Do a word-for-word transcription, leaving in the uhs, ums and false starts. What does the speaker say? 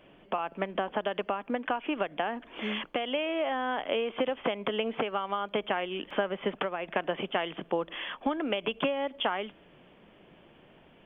Department ਦਾ ਸਾਡਾ department ਕਾਫੀ ਵੱਡਾ ਹੈ। ਪਹਿਲੇ ਇਹ ਸਿਰਫ ਸੈਂਟਰਲਿੰਗ ਸੇਵਾਵਾਂ ਤੇ ਚਾਈਲਡ ਸਰਵਿਸਿਜ਼ ਪ੍ਰੋਵਾਈਡ ਕਰਦਾ ਸੀ, ਚਾਈਲਡ ਸਪੋਰਟ। ਹੁਣ ਮੈਡੀਕੇਅਰ, ਚਾਈਲਡ